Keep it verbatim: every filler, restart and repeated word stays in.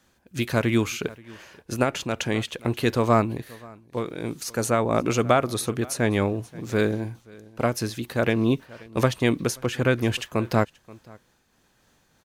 wikariuszy. Znaczna część ankietowanych wskazała, że bardzo sobie cenią w pracy z wikarymi no właśnie bezpośredniość kontaktu.